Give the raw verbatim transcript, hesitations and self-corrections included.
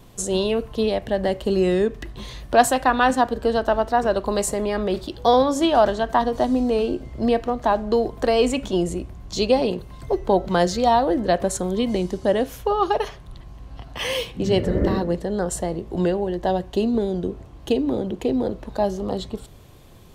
que é pra dar aquele up, pra secar mais rápido, que eu já tava atrasada. Eu comecei minha make onze horas da tarde, eu terminei me aprontar do três e quinze. Diga aí, um pouco mais de água, hidratação de dentro para fora. E, gente, eu não tava aguentando não, sério. O meu olho tava queimando, queimando, queimando por causa do Magic